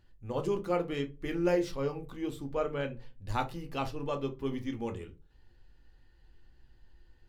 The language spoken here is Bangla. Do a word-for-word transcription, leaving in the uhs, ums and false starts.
নজর কাড়বে পেল্লাই স্বয়ংক্রিয় সুপারম্যান, ঢাকি কাঁসরবাদক প্রভৃতির মডেল